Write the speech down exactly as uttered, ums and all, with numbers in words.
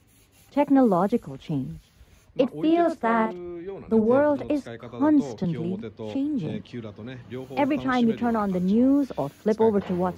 technological change. It feels that the world is constantly changing. Every time you turn on the news or flip over to WhatsApp,